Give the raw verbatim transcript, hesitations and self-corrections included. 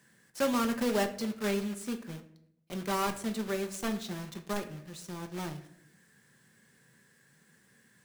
So Monica wept and prayed in secret, and God sent a ray of sunshine to brighten her sad life.